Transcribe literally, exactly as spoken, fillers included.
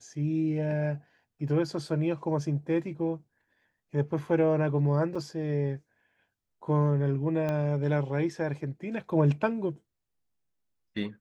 fantasía y todos esos sonidos como sintéticos que después fueron acomodándose con algunas de las raíces argentinas, como el tango. Sí.